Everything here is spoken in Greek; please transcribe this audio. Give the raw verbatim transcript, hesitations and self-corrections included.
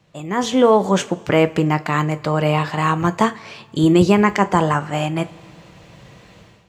Ένας λόγος που πρέπει να κάνετε ωραία γράμματα είναι για να καταλαβαίνετε